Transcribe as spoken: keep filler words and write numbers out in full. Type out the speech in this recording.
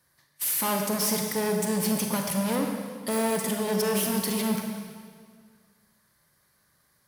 Faltam cerca de vinte e quatro mil uh, trabalhadores no turismo